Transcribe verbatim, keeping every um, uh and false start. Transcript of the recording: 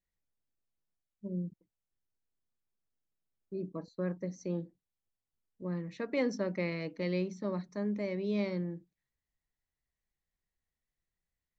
Mm, Y por suerte sí. Bueno, yo pienso que, que le hizo bastante bien.